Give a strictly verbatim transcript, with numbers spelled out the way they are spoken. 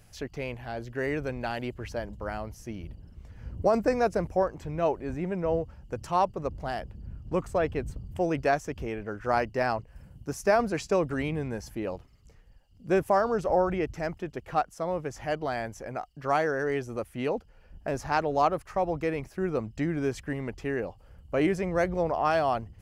Certain has greater than ninety percent brown seed. One thing that's important to note is even though the top of the plant looks like it's fully desiccated or dried down, the stems are still green in this field. The farmer's already attempted to cut some of his headlands and drier areas of the field and has had a lot of trouble getting through them due to this green material. By using Reglone Ion,